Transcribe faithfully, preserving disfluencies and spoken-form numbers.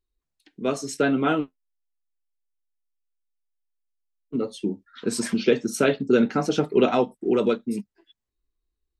Was ist deine Meinung dazu? Ist es ein schlechtes Zeichen für deine Kanzlerschaft oder auch, oder wollten